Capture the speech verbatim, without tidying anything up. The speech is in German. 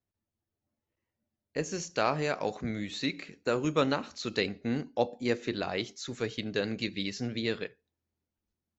Es ist daher auch müßig, darüber nachzudenken, ob er vielleicht zu verhindern gewesen wäre.